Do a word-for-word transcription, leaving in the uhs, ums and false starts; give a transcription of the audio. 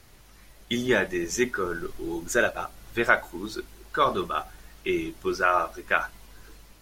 Il y a des écoles au Xalapa, Veracruz, Córdoba et Poza Rica.